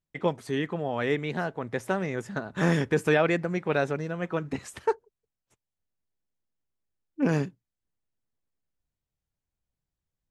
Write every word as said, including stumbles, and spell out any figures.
Y como- sí, como, eh, mija, contéstame, o sea, te estoy abriendo mi corazón y no me contesta.